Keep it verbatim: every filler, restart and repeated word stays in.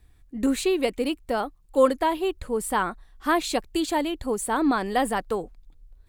ढुशीव्यतिरिक्त कोणताही ठोसा हा शक्तिशाली ठोसा मानला जातो.